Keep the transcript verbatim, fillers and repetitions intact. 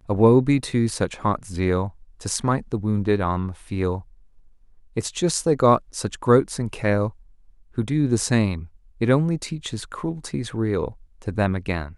A woe be to such hot zeal, to smite the wounded on the field. It's just they got such groats and kale, who do the same. It only teaches cruelty's real to them again.